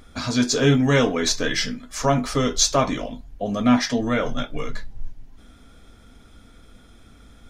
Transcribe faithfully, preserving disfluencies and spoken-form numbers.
has its own railway station, Frankfurt Stadion, on the national rail network.